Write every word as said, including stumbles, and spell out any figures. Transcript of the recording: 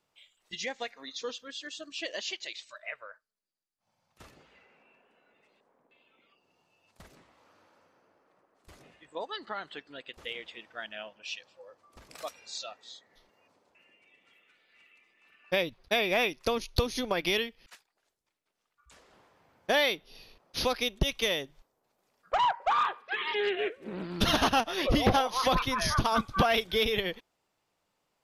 Did you have like a resource boost or some shit? That shit takes forever. If Wolfenstein Prime took me like a day or two to grind out all the shit for it, it fucking sucks. Hey, hey, hey! Don't, don't shoot my gator! Hey! Fucking dickhead! He got fucking stomped by a gator!